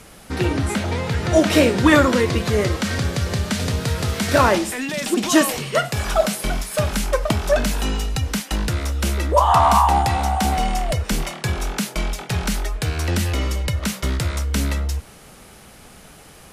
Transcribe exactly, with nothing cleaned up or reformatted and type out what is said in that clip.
Okay, where do I begin? Guys, we just hit thousand subscribers! Whoa!